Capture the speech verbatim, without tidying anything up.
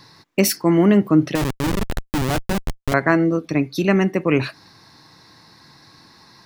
Es común encontrar orugas y vaca vagando tranquilamente por las calles.